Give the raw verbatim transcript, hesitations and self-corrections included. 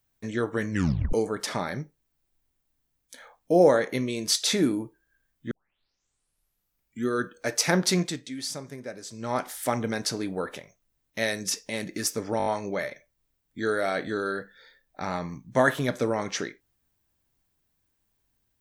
you're renewed over time. Or it means two, you're, you're attempting to do something that is not fundamentally working and and is the wrong way. You're uh, you're um, barking up the wrong tree.